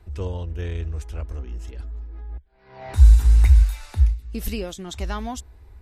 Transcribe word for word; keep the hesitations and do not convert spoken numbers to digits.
de nuestra provincia. Y fríos nos quedamos.